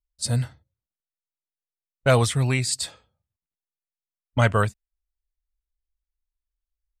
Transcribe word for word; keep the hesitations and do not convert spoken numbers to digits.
That was released. My birth.